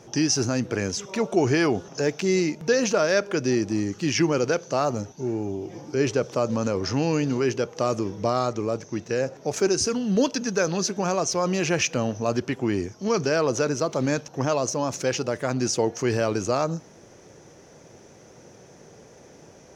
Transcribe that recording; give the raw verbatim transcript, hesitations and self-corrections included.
notícias na imprensa. O que ocorreu é que, desde a época de, de que Gilma era deputada, o ex-deputado Manuel Júnior, o ex-deputado Bado, lá de Cuité, ofereceram um monte de denúncias com relação à minha gestão lá de Picuí. Uma delas era exatamente com relação à festa da carne de sol que foi realizada.